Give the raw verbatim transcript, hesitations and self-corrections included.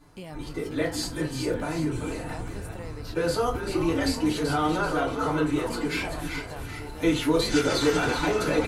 Ich den letzten hier bei mir. Besorgt mir die restlichen Hörner, dann kommen wir ins Geschäft. Ich wusste, dass wir eine Einträge